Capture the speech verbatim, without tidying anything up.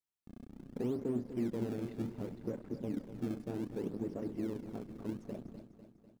All of those three domination types represent an example of his ideal type concept.